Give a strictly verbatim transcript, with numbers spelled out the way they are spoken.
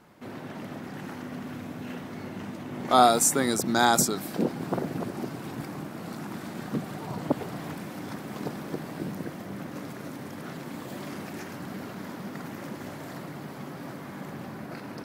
Wow, this thing is massive.